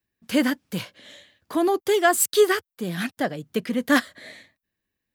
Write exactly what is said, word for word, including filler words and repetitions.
手だって、この手が好きだってあんたが言ってくれた。